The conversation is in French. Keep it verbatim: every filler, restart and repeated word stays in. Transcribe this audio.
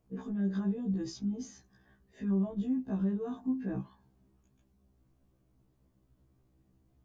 Les premières gravures de Smith furent vendues par Edward Cooper.